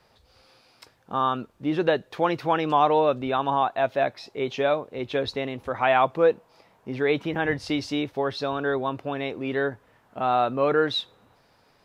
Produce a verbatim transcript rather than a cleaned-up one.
Um, these are the twenty twenty model of the Yamaha F X H O, H O standing for high output. These are eighteen hundred c c, four cylinder, one point eight liter uh, motors.